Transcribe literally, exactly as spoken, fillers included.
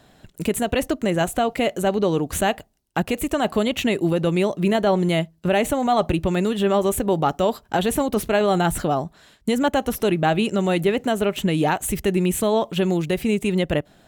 Keď si na prestupnej zastávke zabudol ruksak a keď si to na konečnej uvedomil, vynadal mne. Vraj som mu mala pripomenúť, že mal so sebou batoh a že som mu to spravila naschvál. Dnes ma táto story baví, no moje devätnásťročné ja si vtedy myslelo, že mu už definitívne pre...